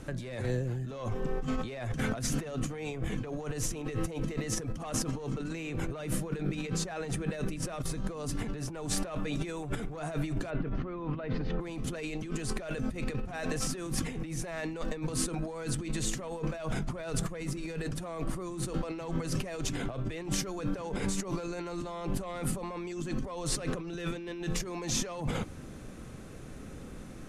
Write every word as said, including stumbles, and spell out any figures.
Yeah, look, yeah, I still dream. They wouldn't seem to think that it's impossible. Believe life wouldn't be a challenge without these obstacles. There's no stopping you. What have you got to prove? Life's a screenplay and you just gotta pick a path that suits. These ain't nothing but some words we just throw about. Crowds crazier than Tom Cruise up on Oprah's couch. I've been through it though, struggling a long time for my music, bro. It's like I'm living in the Truman Show.